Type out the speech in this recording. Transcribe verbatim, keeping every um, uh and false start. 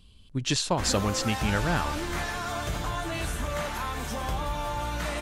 We just saw someone sneaking around.